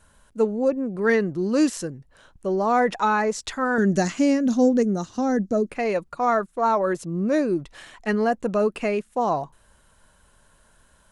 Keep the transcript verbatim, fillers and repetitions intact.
The wooden grin loosened. The large eyes turned. The hand holding the hard bouquet of carved flowers moved and let the bouquet fall.